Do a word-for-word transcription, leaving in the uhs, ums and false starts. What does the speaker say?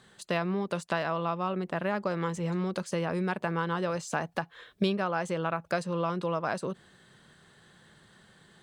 ja muutosta ja ollaan valmiita reagoimaan siihen muutokseen ja ymmärtämään ajoissa, että minkälaisilla ratkaisuilla on tulevaisuutta.